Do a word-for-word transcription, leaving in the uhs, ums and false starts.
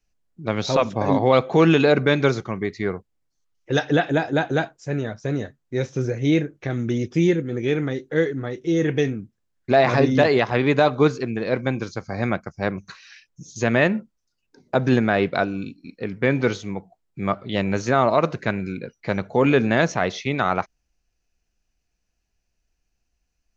ده مش او صفحة، ال... هو كل الاير بندرز كانوا بيطيروا. لا لا لا لا لا، ثانيه ثانيه يا اسطى، زهير كان بيطير من غير ما ي... ما اير بند. لا يا ما حبيبي، ده بي يا حبيبي ده جزء من الاير بندرز، افهمك افهمك. زمان قبل ما يبقى ال- البندرز م... م... يعني نازلين على الارض، كان ال- كان كل الناس عايشين على